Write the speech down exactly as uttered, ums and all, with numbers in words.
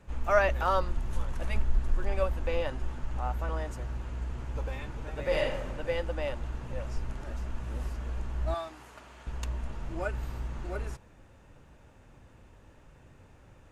All right, um, I think we're gonna go with the band. Uh, final answer. The band? The, the band. band. The band, the band. Yes. Nice. Um, what, what is...